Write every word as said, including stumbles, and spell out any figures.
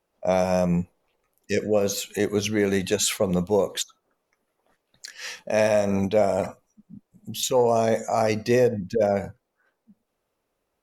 Um, it was it was really just from the books. And uh, so I I did uh,